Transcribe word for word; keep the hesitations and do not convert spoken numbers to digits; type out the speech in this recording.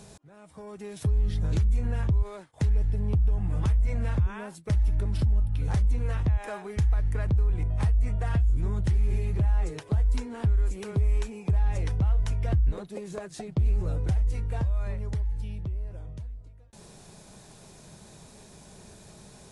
На входе слышно Едина, хуля ты не дома Мадина, у нас с братиком шмотки одинаковые подкрадули Адидас, внутри играет платина Тебе играет Балтика Но ты зацепила братика У него к тебе